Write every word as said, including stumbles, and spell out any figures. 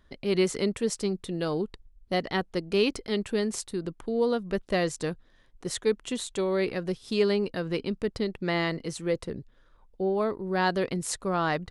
It is interesting to note that at the gate entrance to the pool of Bethesda, the scripture story of the healing of the impotent man is written, or rather inscribed,